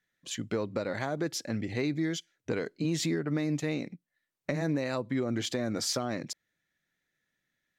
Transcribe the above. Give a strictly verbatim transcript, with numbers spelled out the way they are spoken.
you build better habits and behaviors that are easier to maintain, and they help you understand the science